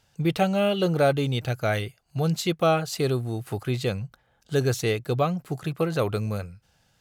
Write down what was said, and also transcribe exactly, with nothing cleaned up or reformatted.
बिथाङा लोंग्रा दैनि थाखाय मन्चिप्पा चेरुवु फुख्रिजों लोगोसे गोबां फुख्रिफोर जावदोंमोन।